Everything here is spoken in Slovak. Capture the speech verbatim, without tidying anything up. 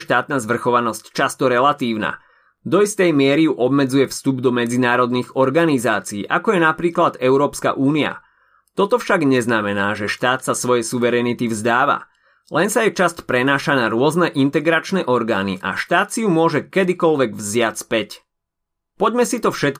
štátna zvrchovanosť často relatívna. Do istej miery ju obmedzuje vstup do medzinárodných organizácií, ako je napríklad Európska únia. Toto však neznamená, že štát sa svojej suverenity vzdáva. Len sa jej časť prenáša na rôzne integračné orgány a štát si ju môže kedykoľvek vziať späť. Poďme si to všetko